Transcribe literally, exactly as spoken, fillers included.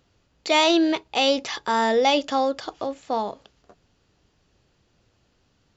Jane ate a little tofu.